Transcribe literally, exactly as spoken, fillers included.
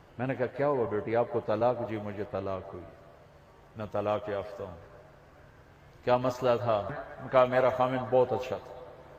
मैंने कहा क्या हुआ बेटी, आपको तलाक? जी मुझे तलाक हुई, मैं तलाक याफ्ता हूं। क्या मसला था? कहा मेरा खामिन बहुत अच्छा था,